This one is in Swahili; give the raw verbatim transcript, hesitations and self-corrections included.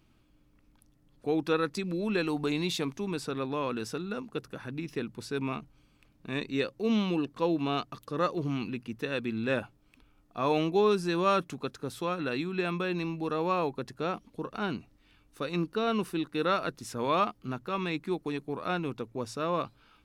kwa utaratibu ule aliobainisha Mtume sallallahu alaihi wasallam katika hadithi aliposema eh, ya ummul qauma aqra'uhum likitabillah, aongoze watu katika swala yule ambaye ni mbora wao katika Qur'an. Fa in kanu fil qira'ati sawa, na kama ikiwa kwenye Qur'ani utakuwa sawa,